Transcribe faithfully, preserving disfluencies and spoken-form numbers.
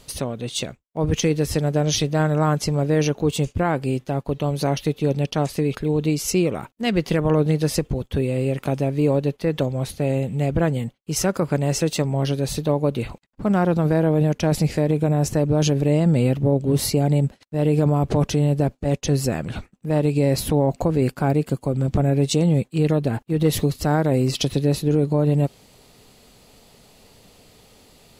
sa odeća. Običaj da se na današnji dan lancima veže kućni prag i tako dom zaštiti od nečastivih ljudi i sila. Ne bi trebalo ni da se putuje, jer kada vi odete, dom ostaje nebranjen i svakakva nesreća može da se dogodi. Po narodnom verovanju od časnih veriga nastaje blaže vreme, jer Bog usijanim verigama počinje da peče zemlju. Verige su okovi i karike kojima po naređenju Iroda, judejskog cara iz četrdeset druge godine